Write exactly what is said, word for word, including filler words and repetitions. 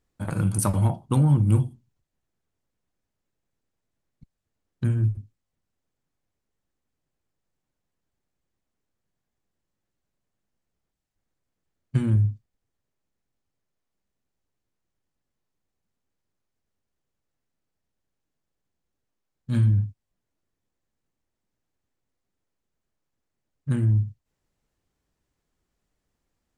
À, dòng họ đúng không Nhung? Ừ. Ừ. Ừ. Ừ.